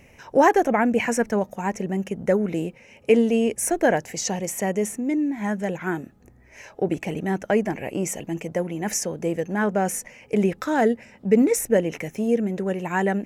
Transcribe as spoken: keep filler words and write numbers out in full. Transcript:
وهذا طبعا بحسب توقعات البنك الدولي اللي صدرت في الشهر السادس من هذا العام، وبكلمات أيضا رئيس البنك الدولي نفسه ديفيد مالباس اللي قال بالنسبة للكثير من دول العالم